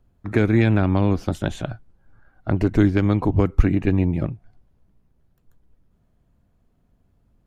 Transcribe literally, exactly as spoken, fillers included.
Gyrru yn aml wythnos nesaf, ond dydw i ddim yn gwybod pryd yn union.